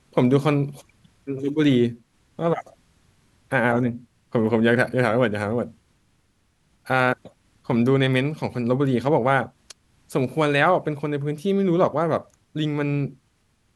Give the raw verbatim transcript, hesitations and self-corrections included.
ผมดูคนลพบุรีว่าแบบอ่าอ่าหนึ่งผมผมอยากถามอยากถามทั้งหมดอยากถามทั้งหมดอ่าผมดูในเม้นต์ของคนลพบุรีเขาบอกว่าสมควรแล้วเป็นคนในพื้นที่ไม่รู้หรอกว่าแบบลิงมัน